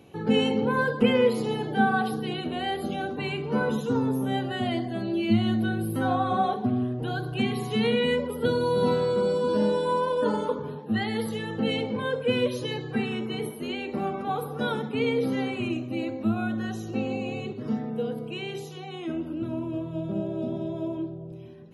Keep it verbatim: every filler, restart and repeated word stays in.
Pik më kishe dashti veç një pik më shumë se vetëm jetën sot do t'kishim gëzu. Veç një pik më kishe priti sikur mos më kishe iti për dashnin do t'kishim gënu.